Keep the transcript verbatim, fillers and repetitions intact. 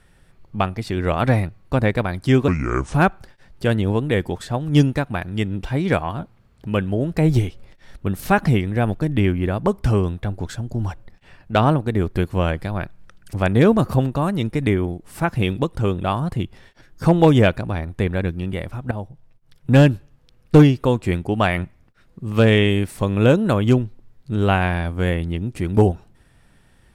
Bằng cái sự rõ ràng, có thể các bạn chưa có giải pháp cho những vấn đề cuộc sống, nhưng các bạn nhìn thấy rõ mình muốn cái gì. Mình phát hiện ra một cái điều gì đó bất thường trong cuộc sống của mình. Đó là một cái điều tuyệt vời các bạn. Và nếu mà không có những cái điều phát hiện bất thường đó thì không bao giờ các bạn tìm ra được những giải pháp đâu. Nên tuy câu chuyện của bạn về phần lớn nội dung là về những chuyện buồn,